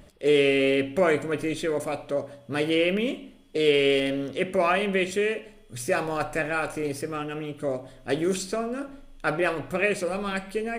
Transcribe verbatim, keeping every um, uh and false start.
E poi, come ti dicevo, ho fatto Miami e, e poi invece siamo atterrati insieme a un amico a Houston, abbiamo preso la macchina